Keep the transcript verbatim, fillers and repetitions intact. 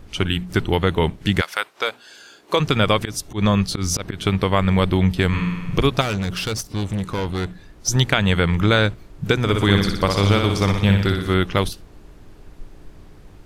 czyli tytułowego Biga Fett, kontenerowiec płynący z zapieczętowanym ładunkiem, brutalny chrzest równikowy, znikanie we mgle, denerwujących pasażerów zamkniętych w klaustr...